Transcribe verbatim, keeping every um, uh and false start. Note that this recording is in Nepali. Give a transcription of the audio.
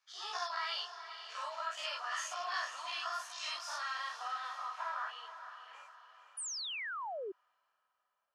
के तपाईँ रोबोटले वास्तवमा रुबिकस क्युब समाधान गर्न सक्छ?